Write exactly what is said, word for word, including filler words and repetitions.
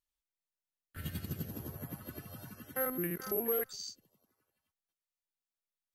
Happy Comics.